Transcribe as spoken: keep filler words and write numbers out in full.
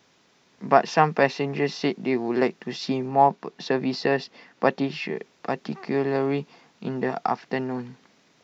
but some passengers said they would like to see more services particularly in the afternoon